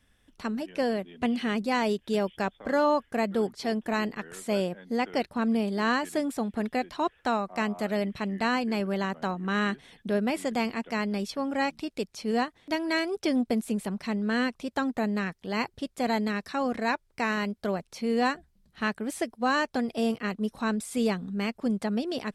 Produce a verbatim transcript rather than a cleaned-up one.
ทำให้เกิดปัญหาใหญ่เกี่ยวกับโรคกระดูกเชิงกรานอักเสบและเกิดความเหนื่อยล้าซึ่งส่งผลกระทบต่อการเจริญพันธุ์ได้ในเวลาต่อมาโดยไม่แสดงอาการในช่วงแรกที่ติดเชื้อดังนั้นจึงเป็นสิ่งสำคัญมากที่ต้องตระหนักและพิจารณาเข้ารับการตรวจเชื้อหากรู้สึกว่าตนเองอาจมีความเสี่ยงแม้คุณจะไม่มีอา